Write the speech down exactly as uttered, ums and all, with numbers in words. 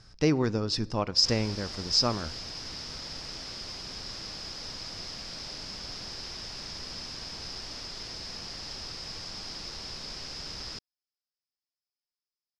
They were those who thought of staying there for the summer.